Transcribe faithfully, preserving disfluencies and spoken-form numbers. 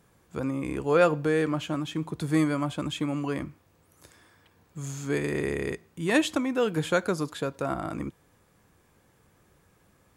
ואני רואה הרבה מה שאנשים כותבים ומה שאנשים אומרים. ויש תמיד הרגשה כזאת כשאתה...